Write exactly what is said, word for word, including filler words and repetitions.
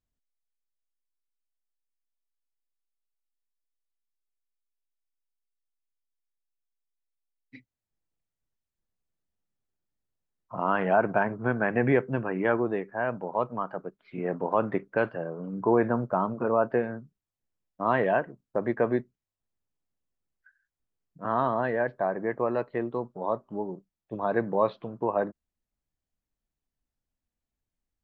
हाँ यार, बैंक में मैंने भी अपने भैया को देखा है, बहुत माथापच्ची है, बहुत दिक्कत है उनको, एकदम काम करवाते हैं। हाँ यार, कभी कभी। हाँ हाँ यार, टारगेट वाला खेल तो बहुत वो, तुम्हारे बॉस तुमको हर।